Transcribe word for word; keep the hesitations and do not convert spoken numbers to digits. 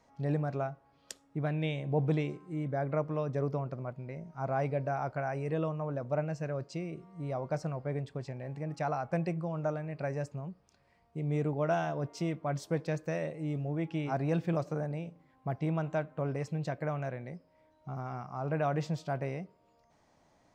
నెల్లిమర్ల ఇవన్నీ బొబ్బిలి ఈ బ్యాక్డ్రాప్లో జరుగుతూ ఉంటుంది అన్నమాట అండి. ఆ రాయిగడ్డ అక్కడ ఆ ఏరియాలో ఉన్న వాళ్ళు ఎవరైనా సరే వచ్చి ఈ అవకాశాన్ని ఉపయోగించుకోవచ్చండి. ఎందుకంటే చాలా అథెంటిక్గా ఉండాలని ట్రై చేస్తున్నాం. ఈ మీరు కూడా వచ్చి పార్టిసిపేట్ చేస్తే ఈ మూవీకి ఆ రియల్ ఫీల్ వస్తుందని మా టీం అంతా ట్వెల్వ్ డేస్ నుంచి అక్కడే ఉన్నారండి. ఆల్రెడీ ఆడిషన్ స్టార్ట్ అయ్యాయి.